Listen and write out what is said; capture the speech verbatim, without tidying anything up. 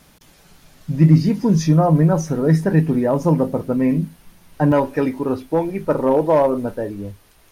Dirigir funcionalment els serveis territorials del Departament en el que li correspongui per raó de la matèria.